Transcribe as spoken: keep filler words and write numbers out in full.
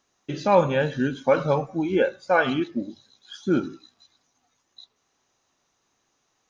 少年时传承父业，善于卜筮。